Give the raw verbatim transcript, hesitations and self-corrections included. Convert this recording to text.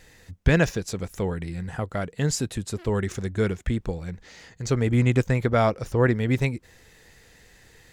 benefits of authority and how God institutes authority for the good of people. And and so maybe you need to think about authority. Maybe think